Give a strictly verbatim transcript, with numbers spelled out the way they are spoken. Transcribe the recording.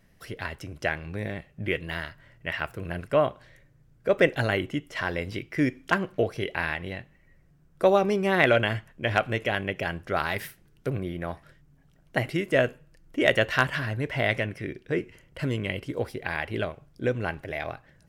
โอเคอาจริงจังเมื่อเดือนหน้านะครับตรงนั้นก็ก็เป็นอะไรที่ challenge คือตั้ง โอ เค อาร์ เนี่ยก็ว่าไม่ง่ายแล้วนะนะครับในการในการ drive ตรงนี้เนาะแต่ที่จะที่อาจจะท้าทายไม่แพ้กันคือเฮ้ยทำยังไงที่ โอ เค อาร์ ที่เราเริ่มรันไปแล้วอะ